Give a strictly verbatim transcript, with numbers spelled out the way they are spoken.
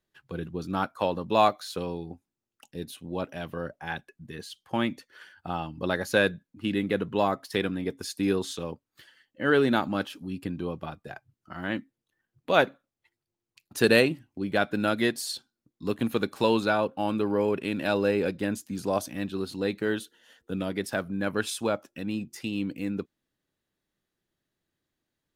but it was not called a block, so it's whatever at this point. Um, but like I said, he didn't get a block. Tatum didn't get the steal, so really not much we can do about that. All right. But today we got the Nuggets looking for the closeout on the road in L A against these Los Angeles Lakers. The Nuggets have never swept any team in the